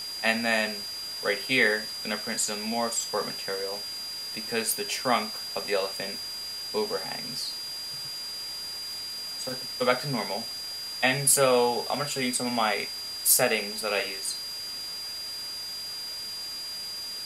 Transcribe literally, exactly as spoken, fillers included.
And then right here, I'm going to print some more support material because the trunk of the elephant overhangs. So I can go back to normal. And so I'm going to show you some of my settings that I use.